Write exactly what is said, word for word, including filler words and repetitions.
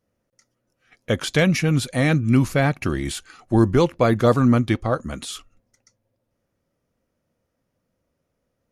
Extensions and new factories were built by government departments.